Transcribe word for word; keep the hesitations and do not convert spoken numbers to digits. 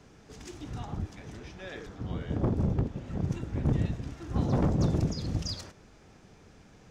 Ja. Ganz schön schnell rollen.